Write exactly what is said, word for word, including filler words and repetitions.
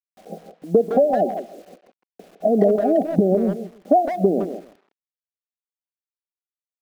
the price. And they asked him, what then?